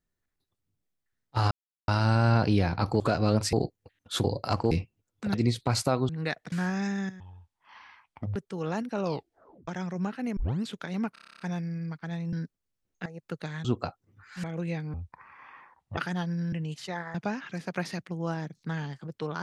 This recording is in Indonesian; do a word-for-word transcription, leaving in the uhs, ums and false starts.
Ah, ah, iya, aku gak banget sih. So, aku nah, jenis pasta aku. Nggak pernah. Kebetulan kalau orang rumah kan emang sukanya makanan makanan itu kan. Suka. Lalu yang makanan Indonesia apa resep-resep luar. Nah kebetulan